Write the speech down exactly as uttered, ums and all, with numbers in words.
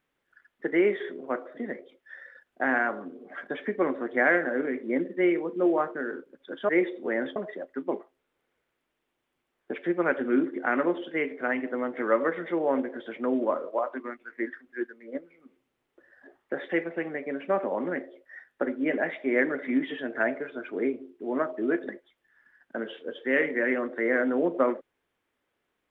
Today's what do you think? Um, there's people in Falkirk now again today with no water. It's, it's not way and it's unacceptable. There's people had to move animals today to try and get them into rivers and so on because there's no water going to the fields from through the mains. And this type of thing, like, and it's not on, like. But again, S K N refuses and tankers this way. They will not do it, like. And it's it's very, very unfair, and they won't build